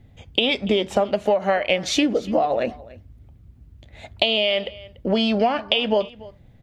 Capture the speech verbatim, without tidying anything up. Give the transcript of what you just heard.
It did something for her, and she was bawling. And we weren't able